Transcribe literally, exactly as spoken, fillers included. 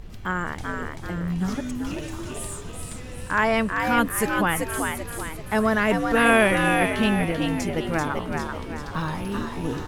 I, I am not chaos. I am consequence. consequence. And when I and when burn, I burn your kingdom, kingdom into the ground, I will